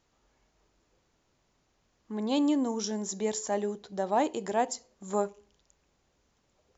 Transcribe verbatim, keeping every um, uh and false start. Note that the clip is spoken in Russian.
мне не нужен сбер салют давай играть в